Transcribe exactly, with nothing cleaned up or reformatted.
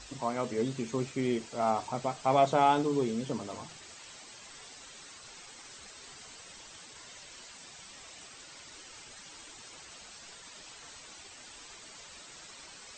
朋友，比如一起出去啊爬爬爬爬山、露露营什么的吗？